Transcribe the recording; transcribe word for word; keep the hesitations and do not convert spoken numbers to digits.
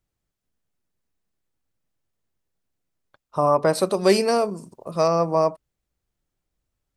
हाँ पैसा तो वही ना। हाँ वहाँ।